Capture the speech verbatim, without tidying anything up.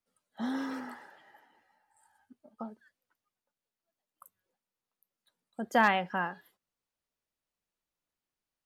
ก็ เข้าใจค่ะ